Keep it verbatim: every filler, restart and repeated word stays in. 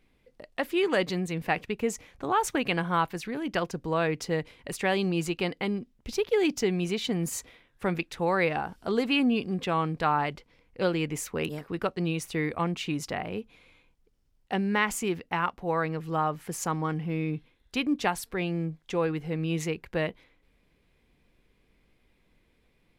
A few legends, in fact, because the last week and a half has really dealt a blow to Australian music and, and particularly to musicians from Victoria. Olivia Newton-John died earlier this week. Yeah. We got the news through on Tuesday. A massive outpouring of love for someone who didn't just bring joy with her music, but